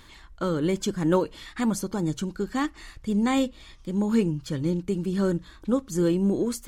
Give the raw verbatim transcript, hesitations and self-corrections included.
ở Lê Trực, Hà Nội hay một số tòa nhà chung cư khác thì nay cái mô hình trở nên tinh vi hơn, núp dưới mũ